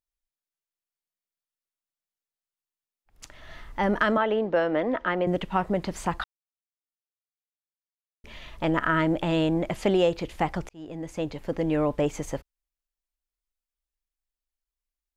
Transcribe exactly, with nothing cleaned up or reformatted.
Um, I'm Marlene Berman. I'm in the Department of Psychology, and I'm an affiliated faculty in the Center for the Neural Basis of